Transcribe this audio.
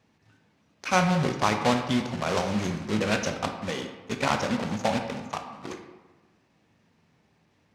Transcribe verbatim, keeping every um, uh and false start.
攤開佢快乾啲同埋晾完會有一陣噏味，你加陣咁放一定發霉。